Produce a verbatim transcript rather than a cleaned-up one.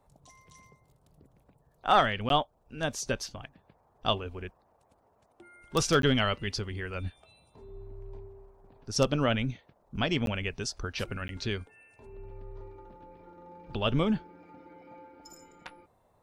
Alright, well, that's that's fine. I'll live with it. Let's start doing our upgrades over here, then. This up and running. Might even want to get this perch up and running, too. Blood Moon?